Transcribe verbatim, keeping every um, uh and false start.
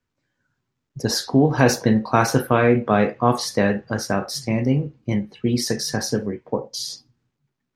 The school has been classified by Ofsted as outstanding in three successive reports.